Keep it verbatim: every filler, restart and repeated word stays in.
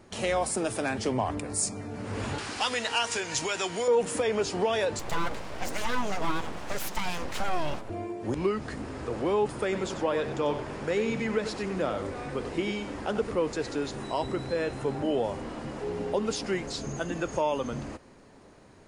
Chaos in the financial markets. I'm in Athens, where the world-famous riot dog is the only one who's staying cool. Luke, the world-famous riot dog, may be resting now, but he and the protesters are prepared for more. On the streets and in the Parliament,